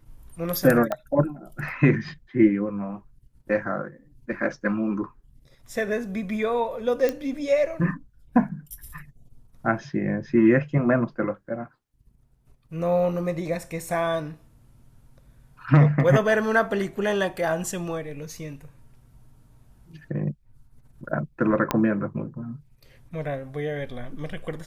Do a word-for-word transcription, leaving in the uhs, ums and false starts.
Uno se Pero la forma, sí, uno deja, de, deja este mundo. se desvivió, lo desvivieron. Así es, sí, es quien menos te lo espera. No, no me digas que San. No puedo verme una película en la que Anne se muere, lo siento. Sí, bueno, te lo recomiendo, es muy bueno. Moral, voy a verla. ¿Me recuerdas